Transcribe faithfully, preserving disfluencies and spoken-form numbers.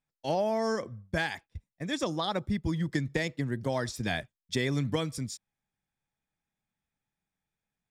are back. And there's a lot of people you can thank in regards to that. Jalen Brunson